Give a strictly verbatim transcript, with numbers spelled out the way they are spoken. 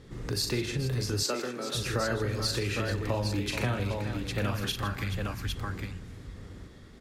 The station is the southernmost Tri-Rail station in Palm Beach County and offers parking.